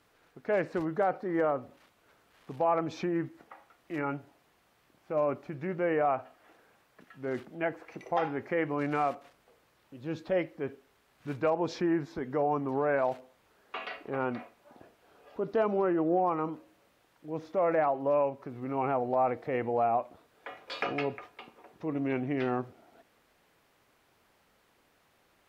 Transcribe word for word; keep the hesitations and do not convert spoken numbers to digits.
Okay, so we've got the, uh, the bottom sheave in. So to do the, uh, the next part of the cabling up, you just take the, the double sheaves that go on the rail and put them where you want them. We'll start out low because we don't have a lot of cable out. And we'll put them in here.